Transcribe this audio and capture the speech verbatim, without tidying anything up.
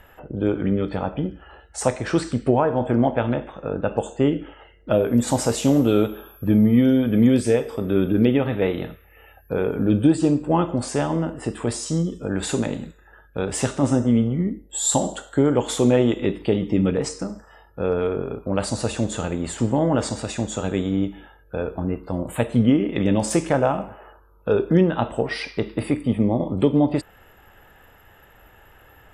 de luminothérapie sera quelque chose qui pourra éventuellement permettre euh, d'apporter euh, une sensation de, de mieux, de mieux-être, de, de meilleur éveil. Euh, le deuxième point concerne cette fois-ci euh, le sommeil. Euh, certains individus sentent que leur sommeil est de qualité modeste, euh, ont la sensation de se réveiller souvent, ont la sensation de se réveiller euh, en étant fatigués. Et bien dans ces cas-là, euh, une approche est effectivement d'augmenter